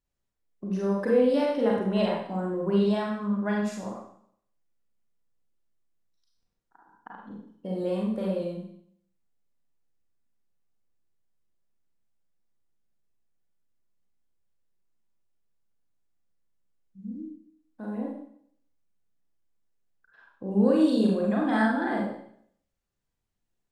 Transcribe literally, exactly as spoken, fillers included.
Yo creería que la primera, con William Renshaw. Excelente. Mm, A ver. Uy, bueno, nada mal.